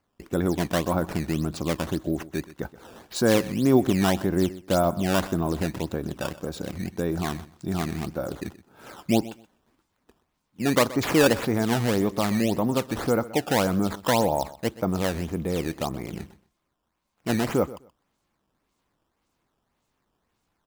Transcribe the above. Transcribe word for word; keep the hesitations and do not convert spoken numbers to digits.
pitkä, hiukan kahdeksankymmentä sata kahdeksankymmentäkuusi pitkä. Se niukin naukin riittää mun laskennalliseen proteiinitarpeeseen, mutta ei ihan, ihan, ihan täysin. Mut mun tarvitsisi syödä siihen oheen jotain muuta. Mun tarvitsisi syödä koko ajan myös kalaa, että mä saisin sen D-vitamiinin. En mä syö